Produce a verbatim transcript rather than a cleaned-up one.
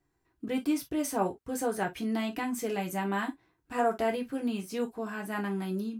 British प्रेसआव फोसावजाफिननाय गांसे लाइजामा भारतआरिफोरनि जिउ खहा जानांनायनि